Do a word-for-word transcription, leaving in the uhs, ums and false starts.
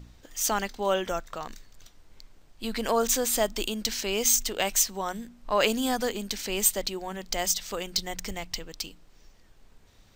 sonic world dot com. You can also set the interface to X one or any other interface that you want to test for internet connectivity.